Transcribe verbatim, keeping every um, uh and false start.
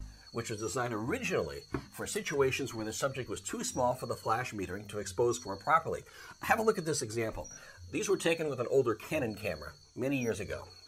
which was designed originally for situations where the subject was too small for the flash metering to expose for properly. Have a look at this example. These were taken with an older Canon camera many years ago.